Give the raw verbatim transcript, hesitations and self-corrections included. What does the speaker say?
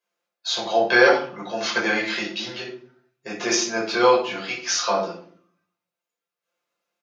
Son grand-père, le comte Frederick Ribbing, était sénateur du Riksråd.